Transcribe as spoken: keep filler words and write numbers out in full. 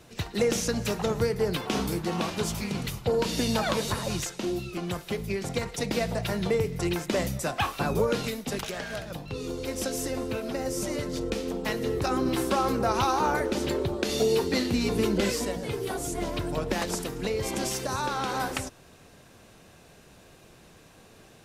Listen to the rhythm, the rhythm of the street. Open up your eyes, open up your ears. Get together and make things better by working together. It's a simple message and it comes from the heart. Oh, believe in yourself, for that's the place to start.